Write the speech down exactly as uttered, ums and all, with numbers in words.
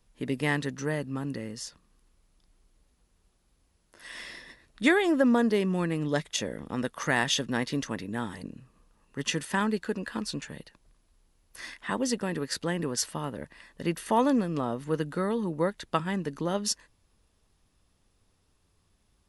He began to dread Mondays. During the Monday morning lecture on the crash of nineteen twenty-nine, Richard found he couldn't concentrate. How was he going to explain to his father that he'd fallen in love with a girl who worked behind the gloves